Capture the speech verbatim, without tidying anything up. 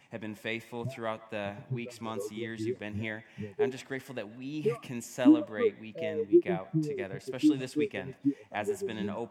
have been faithful throughout the weeks, months, years you've been here. I'm just grateful that we can celebrate week in, week out together, especially this weekend, as it's been an open